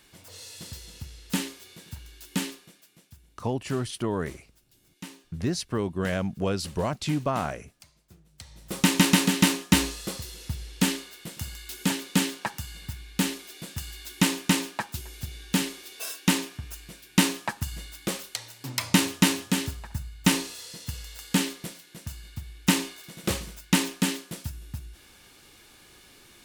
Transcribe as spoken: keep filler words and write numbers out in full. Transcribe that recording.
Culture Story. This program was brought to you by